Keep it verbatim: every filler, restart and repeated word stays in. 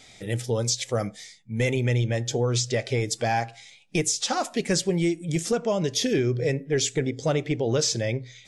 and influenced from many, many mentors decades back. It's tough because when you, you flip on the tube, and there's going to be plenty of people listening,